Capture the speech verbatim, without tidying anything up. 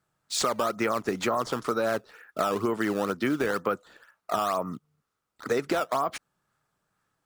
sub out Deontay Johnson for that, uh, whoever you want to do there. But um, they've got options.